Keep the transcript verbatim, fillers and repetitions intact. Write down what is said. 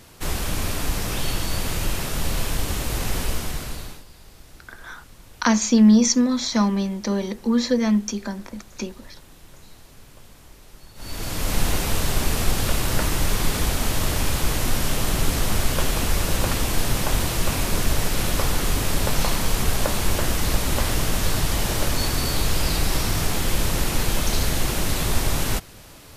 Asimismo, se aumentó el uso de anticonceptivos.